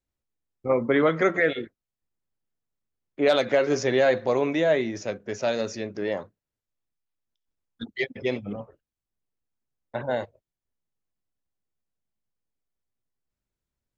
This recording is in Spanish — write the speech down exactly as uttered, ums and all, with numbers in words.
No, pero igual creo que el ir a la cárcel sería por un día y sa- te sales al siguiente día. Yo entiendo, ¿no? Ajá.